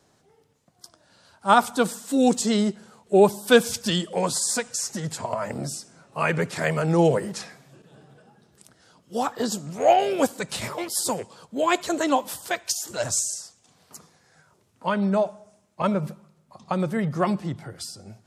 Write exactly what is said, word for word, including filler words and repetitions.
After forty or fifty or sixty times, I became annoyed. What is wrong with the council? Why can they not fix this? I'm not, I'm a, I'm a very grumpy person,